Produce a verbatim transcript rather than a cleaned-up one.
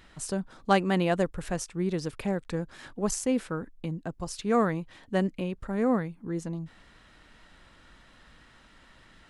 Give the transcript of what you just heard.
master, like many other professed readers of character, was safer in a posteriori than a priori reasoning.